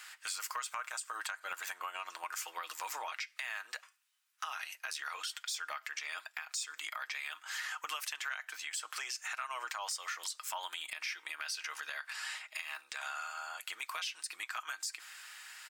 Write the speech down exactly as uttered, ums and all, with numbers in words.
This is, of course, a podcast where we talk about everything going on in the wonderful world of Overwatch. And I, as your host, Sir Doctor J M, at Sir D R J M, would love to interact with you. So please head on over to all socials, follow me, and shoot me a message over there. And uh, give me questions, give me comments. Give